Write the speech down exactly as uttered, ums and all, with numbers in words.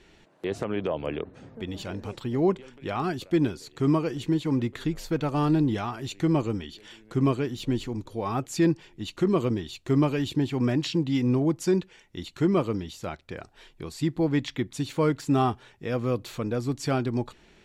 Bin ich ein Patriot? Ja, ich bin es. Kümmere ich mich um die Kriegsveteranen? Ja, ich kümmere mich. Kümmere ich mich um Kroatien? Ich kümmere mich. Kümmere ich mich um Menschen, die in Not sind? Ich kümmere mich, sagt er. Josipovic gibt sich volksnah. Er wird von der Sozialdemokratie